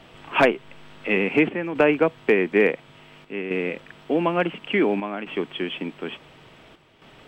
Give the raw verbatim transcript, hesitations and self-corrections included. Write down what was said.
はい、えー、平成の大合併で、えー、大曲市旧大曲市を中心とし